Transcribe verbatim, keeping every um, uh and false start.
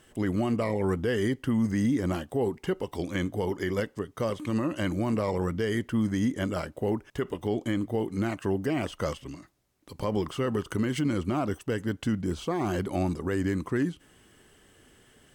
only one dollar a day to the, and I quote, typical, end quote, electric customer, and one dollar a day to the, and I quote, typical, end quote, natural gas customer. The Public Service Commission is not expected to decide on the rate increase.